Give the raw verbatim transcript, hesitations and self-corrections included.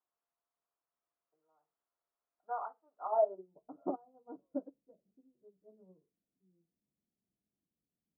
No, I think I am. I am a person in general.